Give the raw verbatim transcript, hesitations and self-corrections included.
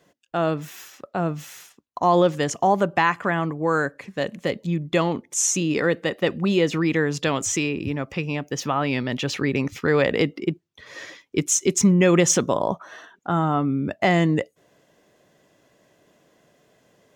of of all of this, all the background work that that you don't see, or that that we as readers don't see, you know, picking up this volume and just reading through it. It it it's it's noticeable. Um, and